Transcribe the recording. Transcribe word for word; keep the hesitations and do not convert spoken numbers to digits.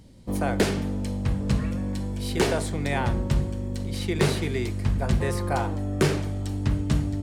Zak, isiltasunean, isilik-isilik galdezka.